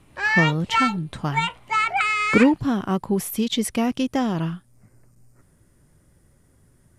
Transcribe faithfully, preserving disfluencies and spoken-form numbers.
合唱团 Gruppa Akustisciska Gitara